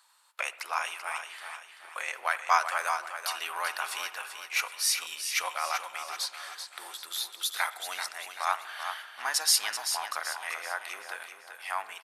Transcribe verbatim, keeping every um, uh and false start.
Pet Live, é, o iPad vai dar de Leroy da vida, se jogar lá no meio dos, dos, dos, dos dragões, né, e pá. Mas assim, é normal, cara, é a guilda, realmente.